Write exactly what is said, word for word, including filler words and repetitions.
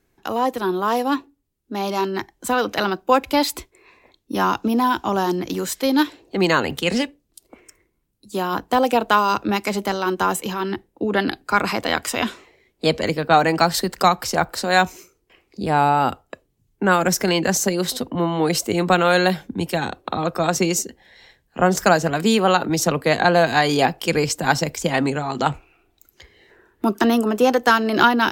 Laitelan laiva, meidän Salatut elämät podcast ja minä olen Justiina. Ja minä olen Kirsi. Ja tällä kertaa me käsitellään taas ihan uuden karheita jaksoja. Jep, eli kauden kaksikymmentäkaksi jaksoja. Ja nauraskelin tässä just mun muistiinpanoille, mikä alkaa siis ranskalaisella viivalla, missä lukee älöäijä kiristää seksiä Miralta. Mutta niin kuin me tiedetään, niin aina